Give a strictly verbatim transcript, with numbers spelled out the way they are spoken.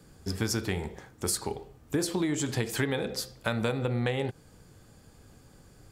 visiting the school. This will usually take three minutes, and then the main